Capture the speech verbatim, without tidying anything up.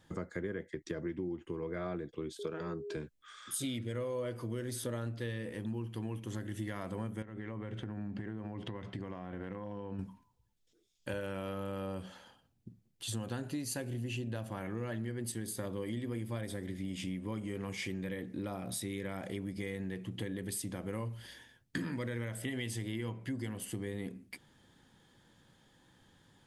fa accadere che ti apri tu il tuo locale, il tuo ristorante. Sì, però ecco, quel ristorante è molto molto sacrificato, ma è vero che l'ho aperto in un periodo molto particolare, però eh, ci sono tanti sacrifici da fare. Allora il mio pensiero è stato, io li voglio fare i sacrifici, voglio non scendere la sera e i weekend e tutte le festività, però vorrei arrivare a fine mese che io ho più che uno stipendio,